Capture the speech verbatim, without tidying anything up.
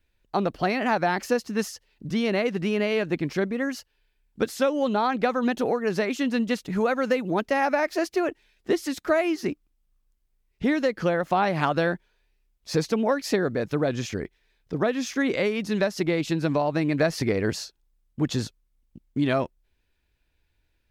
on the planet have access to this D N A, the D N A of the contributors, but so will non-governmental organizations and just whoever they want to have access to it. This is crazy. Here they clarify how their system works here a bit, the registry. The registry aids investigations involving investigators, which is, you know,